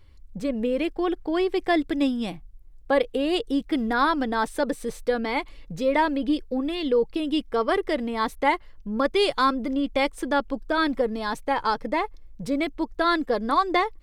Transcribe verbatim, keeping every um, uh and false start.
जे मेरे कोल कोई विकल्प नेईं ऐ, पर एह् इक नामनासब सिस्टम ऐ जेह्ड़ा मिगी उ'नें लोकें गी कवर करने आस्तै मते आमदनी टैक्स दा भुगतान करने आस्तै आखदा ऐ जि'नें भुगतान करना होंदा ऐ।